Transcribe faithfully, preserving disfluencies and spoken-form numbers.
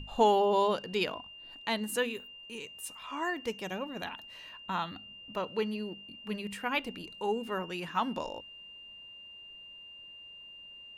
whole deal. And so you, it's hard to get over that. Um, but when you when you try to be overly humble,